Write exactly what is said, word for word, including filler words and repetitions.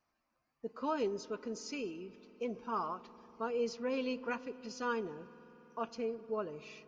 The coins were conceived, in part, by Israeli graphic designer Otte Wallisch.